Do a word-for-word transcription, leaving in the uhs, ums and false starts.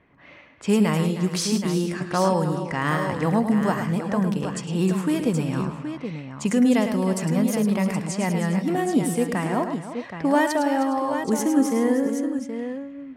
제 나이 육십이 가까워 오니까 영어 공부 안 했던 게 제일 후회되네요. 지금이라도 정연쌤이랑 같이 하면 희망이 있을까요? 도와줘요. 웃음 웃음.